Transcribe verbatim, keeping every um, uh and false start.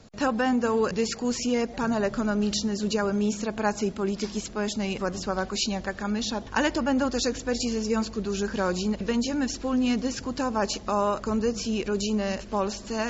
To będą dyskusje, panel ekonomiczny z udziałem ministra pracy i polityki społecznej Władysława Kosiniaka-Kamysza, ale to będą też eksperci ze Związku Dużych Rodzin. Będziemy wspólnie dyskutować o kondycji rodziny w Polsce.